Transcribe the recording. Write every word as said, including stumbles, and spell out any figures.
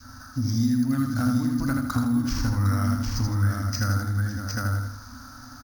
Yeah, well, uh, we put a code for uh, for uh, Charlie, uh, Charlie.